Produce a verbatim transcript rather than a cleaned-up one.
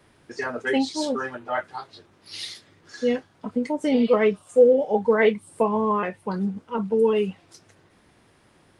Is he on the beach screaming, "Don't touch it"? Yeah, I think I was in grade four or grade five when a boy